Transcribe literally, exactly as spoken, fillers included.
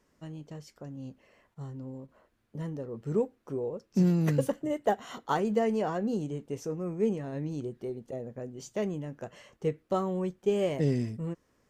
かに確かに、あの、なんだろう、ブロックをう積みん。重ねた間に網入れて、その上に網入れてみたいな感じで、下になんか鉄板を置いて、ええ。